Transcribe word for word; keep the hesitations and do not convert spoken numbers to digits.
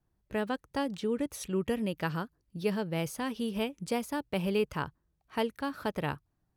प्रवक्ता जूडिथ स्लूटर ने कहा, यह वैसा ही है जैसा पहले था, हल्का खतरा।